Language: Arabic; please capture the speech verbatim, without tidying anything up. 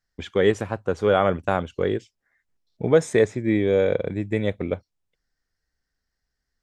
مش كويسة، حتى سوق العمل بتاعها مش كويس. وبس يا سيدي، آه، دي الدنيا كلها.